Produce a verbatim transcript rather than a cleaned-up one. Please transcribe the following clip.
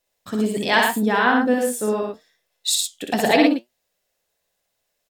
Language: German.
auch in diesen ersten Jahren bist, so, also eigentlich